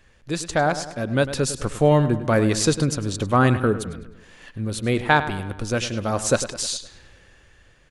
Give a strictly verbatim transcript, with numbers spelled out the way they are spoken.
This task Admetus performed by the assistance of his divine herdsman, and was made happy in the possession of Alcestis.